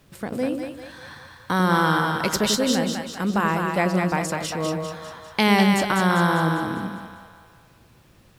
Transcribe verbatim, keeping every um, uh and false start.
differently, um, especially men. I'm bi. You guys know I'm bisexual, and um,